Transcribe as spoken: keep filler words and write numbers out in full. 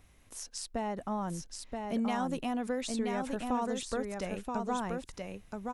sped on, sped and now on. the anniversary now of her father's birthday, birthday arrived.